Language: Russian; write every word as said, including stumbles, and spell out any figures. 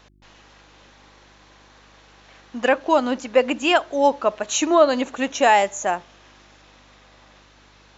дракон у тебя где okko почему оно не включается